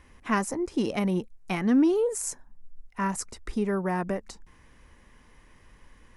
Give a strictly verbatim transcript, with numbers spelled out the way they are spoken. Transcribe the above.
"Hasn't he any enemies?" asked Peter Rabbit.